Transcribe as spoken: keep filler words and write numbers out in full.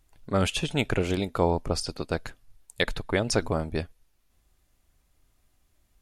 Mężczyźni krążyli koło prostytutek, jak tokujące gołębie.